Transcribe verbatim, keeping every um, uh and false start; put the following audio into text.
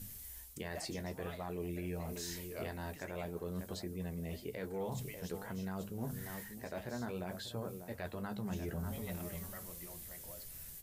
για έτσι για να υπερβάλλω λίγο, για να καταλάβει ο κόσμος πόση δύναμη έχει. Εγώ με το coming out μου κατάφερα να αλλάξω εκατό άτομα γύρω μου.